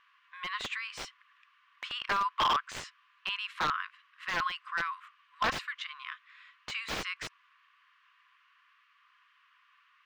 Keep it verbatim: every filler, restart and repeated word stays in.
Ministries, P O Box eighty-five, Valley Grove, West Virginia, two six